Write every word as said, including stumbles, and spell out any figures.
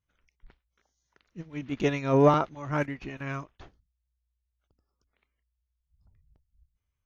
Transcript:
and we'd be getting a lot more hydrogen out.